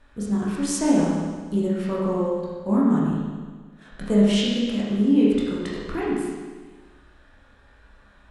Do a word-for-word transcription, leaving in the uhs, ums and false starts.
was not for sale, either for gold or money, but that if she could get leave to go to the prince,